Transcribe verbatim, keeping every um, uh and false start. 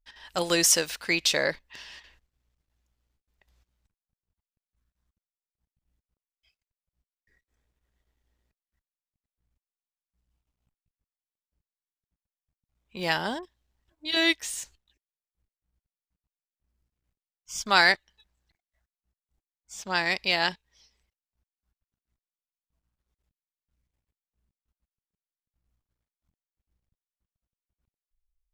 elusive creature. Yeah? Yikes. Smart. Smart, yeah.